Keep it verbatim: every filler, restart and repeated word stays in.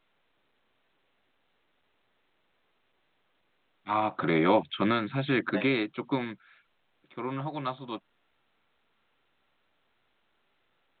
아, 그래요? 저는 사실 네. 그게 조금 결혼을 하고 나서도